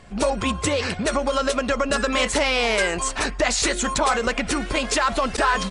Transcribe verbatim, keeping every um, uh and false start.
Moby Dick, never will I live under another man's hands. That shit's retarded, like a dude paint jobs on Dodge.